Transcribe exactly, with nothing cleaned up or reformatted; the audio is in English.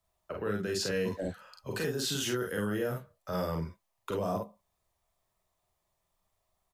where they say, okay, okay this is your area. Um, go out.